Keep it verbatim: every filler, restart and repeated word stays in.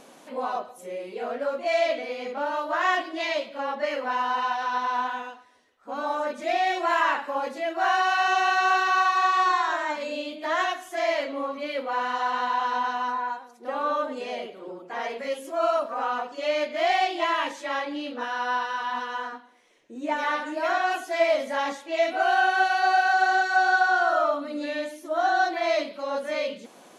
Chłopcy ją lubili, bo ładniejko była. Chodziła, chodziła i tak se mówiła. Kto mnie tutaj wysłucha, kiedy Jasia nie ma. Jak ja se zaśpiewam, mnie słoneńko zejdzie.